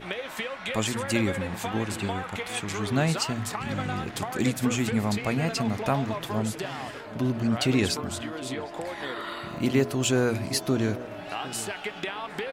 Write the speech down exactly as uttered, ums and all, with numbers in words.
пожить в деревне, в городе вы как-то все уже знаете, и этот ритм жизни вам понятен, а там вот вам было бы интересно. Или это уже история